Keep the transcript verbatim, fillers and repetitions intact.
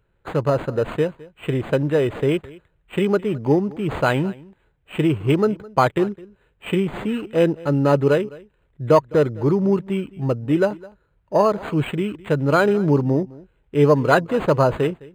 सभा सदस्य Shri Sanjay Seth, Shrimati Gomti sign, Shri Hemant Patil, Shri C N Annadurai, doctor Gurumurthy मद्दिला और सुश्री चंद्राणी मुर्मू एवं राज्यसभा से